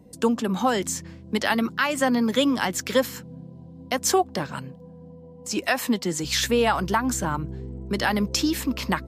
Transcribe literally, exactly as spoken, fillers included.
dunklem Holz, mit einem eisernen Ring als Griff. Er zog daran. Sie öffnete sich schwer und langsam, mit einem tiefen Knacken.